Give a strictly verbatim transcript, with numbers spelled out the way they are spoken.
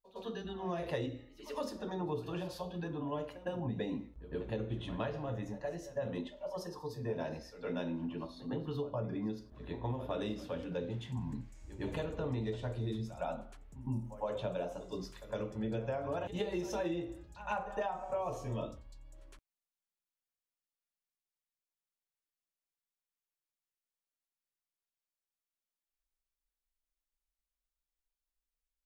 Solta o dedo no like aí. E se você também não gostou, já solta o dedo no like também. Eu quero pedir mais uma vez encarecidamente para vocês considerarem se tornarem um de nossos membros ou padrinhos, porque como eu falei, isso ajuda a gente muito. Eu quero também deixar aqui registrado um forte abraço a todos que ficaram comigo até agora. E é isso aí, até a próxima!